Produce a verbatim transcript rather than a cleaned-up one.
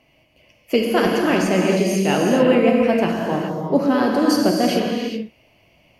Fil-fatt Marsa rreġistraw l-ewwel rebħa tagħhom u ħadu sebgħatax